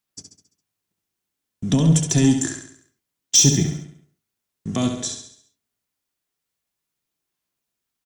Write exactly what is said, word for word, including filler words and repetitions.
don't take shipping, but